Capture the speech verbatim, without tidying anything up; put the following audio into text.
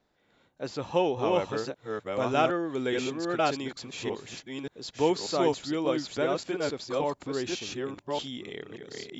As a whole, however, bilateral relations continue to flourish, as both sides realize benefits of cooperation in key areas.